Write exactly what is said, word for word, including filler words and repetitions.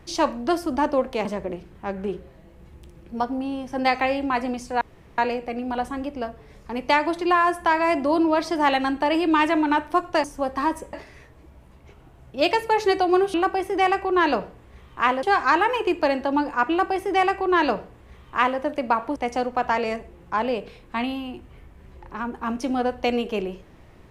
शब्दसुद्धा तोडके ह्याच्याकडे अगदी. मग मी संध्याकाळी माझे मिस्टर आले, त्यांनी मला सांगितलं आणि त्या गोष्टीला आज तागाय दोन वर्ष झाल्यानंतरही माझ्या मनात फक्त स्वतःच एकच प्रश्न आहे, तो मनुष्याला पैसे द्यायला कोण आलं? आलं आला नाही तिथपर्यंत, मग आपल्याला पैसे द्यायला कोण आलं? आलं तर ते बापू त्याच्या रूपात आले आले आणि आम आमची मदत त्यांनी केली.